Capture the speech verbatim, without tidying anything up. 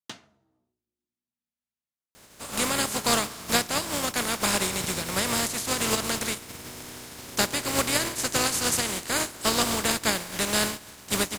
Gimana fuqara? Nggak tahu mau makan apa hari ini juga, namanya mahasiswa di luar negeri. Tapi kemudian setelah selesai nikah, Allah mudahkan dengan tiba-tiba